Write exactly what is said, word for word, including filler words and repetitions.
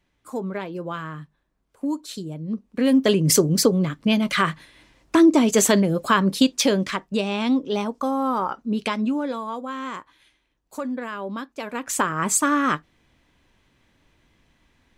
คมรายวาผู้เขียนเรื่องตลิ่งสูงสูงหนักเนี่ยนะคะตั้งใจจะเสนอความคิดเชิงขัดแย้งแล้วก็มีการยั่วล้อว่าคนเรามักจะรักษาซาก